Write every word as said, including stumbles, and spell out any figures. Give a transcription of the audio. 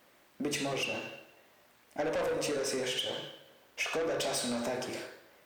Być może, ale powiem Ci raz jeszcze, szkoda czasu na takich,